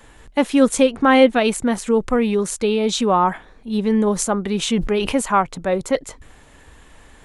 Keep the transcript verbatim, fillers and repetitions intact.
If you'll take my advice, Miss Roper, you'll stay as you are, even though somebody should break his heart about it.